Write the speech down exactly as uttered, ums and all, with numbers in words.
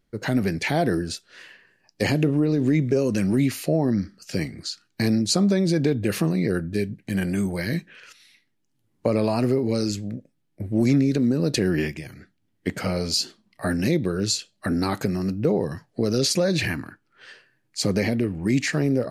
kind of in tatters, they had to really rebuild and reform things. And some things they did differently or did in a new way. But a lot of it was, we need a military again because our neighbors are knocking on the door with a sledgehammer. So they had to retrain their